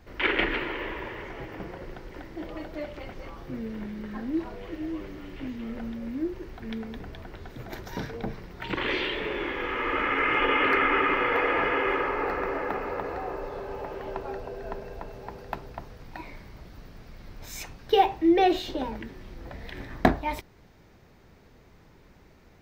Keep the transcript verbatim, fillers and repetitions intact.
Skip mission. Yes.